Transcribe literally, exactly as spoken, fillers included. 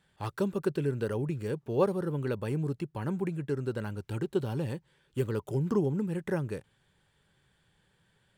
அக்கம் பக்கத்துல இருந்த ரௌடிங்க போற வர்றவங்கள பயமுறுத்தி பணம் புடுங்கிட்டு இருந்தத நாங்க தடுத்ததால எங்கள கொன்றுவோம்னு மிரட்டுறாங்க.